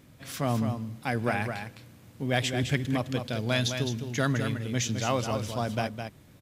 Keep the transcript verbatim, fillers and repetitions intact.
from, from Iraq. Iraq. We actually, we actually picked them up at uh, Landstuhl, Germany, Germany, the missions I was on to fly back. back.